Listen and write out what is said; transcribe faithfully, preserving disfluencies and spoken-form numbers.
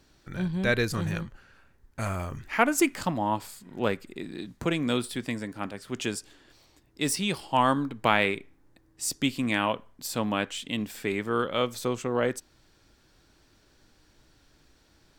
Mm-hmm. That is on mm-hmm. him. Um, How does he come off, like, putting those two things in context, which is, is he harmed by speaking out so much in favor of social rights?